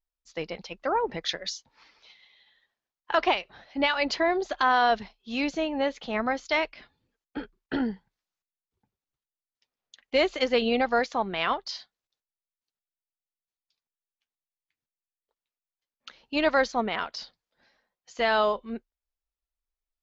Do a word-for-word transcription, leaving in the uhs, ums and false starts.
they didn't take their own pictures. Okay, now in terms of using this camera stick, this is a universal mount. Universal mount. So